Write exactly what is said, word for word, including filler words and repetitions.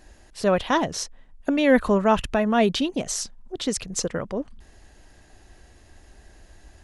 So it has, a miracle wrought by my genius, which is considerable.